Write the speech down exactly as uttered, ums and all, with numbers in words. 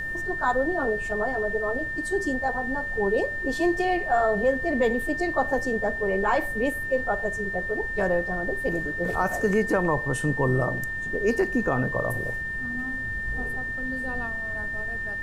সমস্ত কারণে অনেক সময় আমাদের অনেক কিছু চিন্তা ভাবনা করে পেশেন্টের হেলথের বেনিফিটের কথা চিন্তা করে লাইফ রিস্কের কথা চিন্তা করে জরায়ুটা আমাদের ফেলে দিতে হয়। আজকে যেটা আমরা অপারেশন করলাম এটা কি কারণে করা হলো? আমার প্রস্রাব করলে জ্বালা